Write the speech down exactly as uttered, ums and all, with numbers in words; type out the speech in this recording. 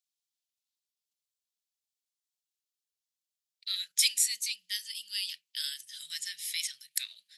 呃，近是近，但是因为呃合欢山非常的高，